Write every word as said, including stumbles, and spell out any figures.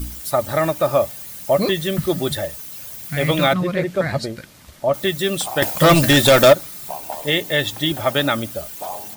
साधारणतः ऑटिज्म को बुझाए एवं आधिकारिक भावे autism spectrum disorder A S D भावे नामित।